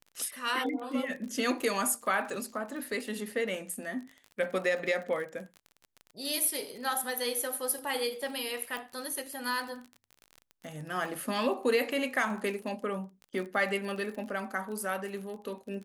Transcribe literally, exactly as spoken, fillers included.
Caramba. Tinha, tinha o quê? Umas quatro, uns quatro fechos diferentes, né? Pra poder abrir a porta. Isso, nossa, mas aí se eu fosse o pai dele também, eu ia ficar tão decepcionado. É, não, ali foi uma loucura. E aquele carro que ele comprou? Que o pai dele mandou ele comprar um carro usado, ele voltou com